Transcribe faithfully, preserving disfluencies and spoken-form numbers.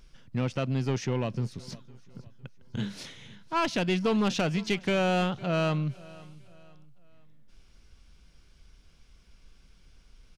Ne-a așteptat Dumnezeu și eu luat în sus. Așa, deci Domnul așa zice că um,